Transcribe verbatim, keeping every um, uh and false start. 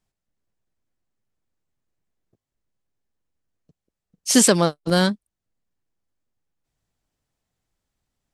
是什么呢？